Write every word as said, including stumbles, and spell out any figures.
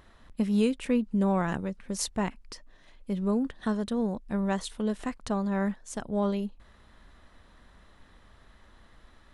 If you treat Nora with respect, it won't have at all a restful effect on her, said Wally.